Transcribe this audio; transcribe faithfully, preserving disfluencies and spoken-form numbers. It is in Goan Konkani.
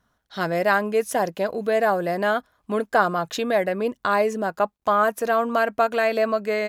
हांवें रांगेंत सारकें उबें रावलें ना म्हूण कामाक्षी मॅडमीन आयज म्हाका पांच रावंड मारपाक लायले मगे!